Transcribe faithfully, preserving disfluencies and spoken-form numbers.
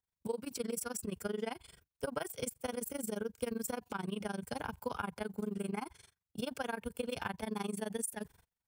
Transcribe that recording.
वो भी chilli sauce निकल जाए। तो बस इस तरह से ज़रूरत के अनुसार पानी डालकर आपको आटा गूंद लेना है। ये पराठों के लिए आटा ना ही ज़्यादा सख्त